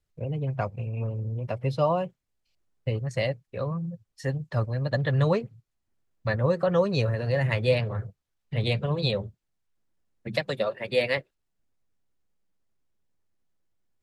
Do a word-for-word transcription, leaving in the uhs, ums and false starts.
kiểu nó dân tộc dân tộc thiểu số ấy, thì nó sẽ kiểu sẽ thường mấy tỉnh trên núi, mà núi có núi nhiều thì tôi nghĩ là Hà Giang, mà Hà Giang có núi nhiều thì chắc tôi chọn Hà Giang ấy.